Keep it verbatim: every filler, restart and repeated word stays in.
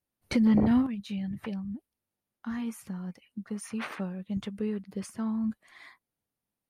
To the Norwegian film "Isad", Glucifer contributed the song